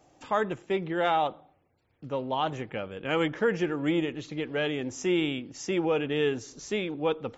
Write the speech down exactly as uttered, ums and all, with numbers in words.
It's hard to figure out the logic of it. And I would encourage you to read it just to get ready and see see what it is, see what the